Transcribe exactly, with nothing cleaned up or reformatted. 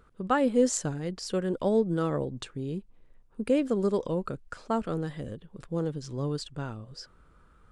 but by his side stood an old gnarled tree, who gave the little oak a clout on the head with one of his lowest boughs.